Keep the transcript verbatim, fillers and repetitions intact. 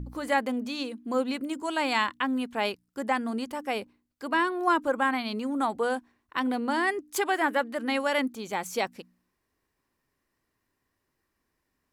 दुखु जादों दि मोब्लिबनि गलाया आंनिफ्राय गोदान न'नि थाखाय गोबां मुवाफोर बायनायनि उनावबो आंनो मोनसेबो दाजाबदेरनाय वारेन्टि जासियाखै।